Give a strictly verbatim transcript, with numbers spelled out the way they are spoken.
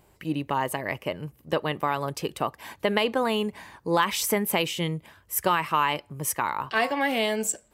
beauty buys, I reckon, that went viral on TikTok. The Maybelline Lash Sensation Sky High Mascara. I got my hands